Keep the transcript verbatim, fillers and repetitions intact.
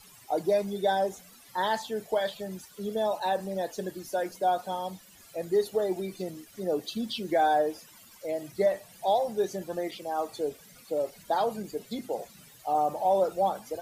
Again, you guys, ask your questions, email admin at timothy sykes dot com, and this way we can, you know, teach you guys and get all of this information out to, to thousands of people um, all at once. And